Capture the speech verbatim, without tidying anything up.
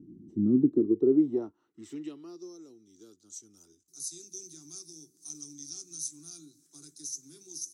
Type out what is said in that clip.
General Ricardo Trevilla hizo un llamado a la unidad nacional. Haciendo un llamado a la unidad nacional para que sumemos